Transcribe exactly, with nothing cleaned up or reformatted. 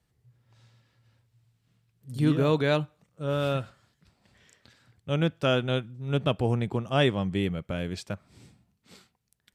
You yeah. go, girl. Uh, no, nyt, tää, no nyt mä puhun niin kuin aivan viime päivistä.